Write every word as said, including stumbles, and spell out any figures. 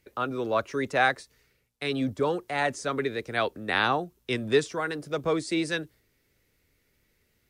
under the luxury tax and you don't add somebody that can help now in this run into the postseason,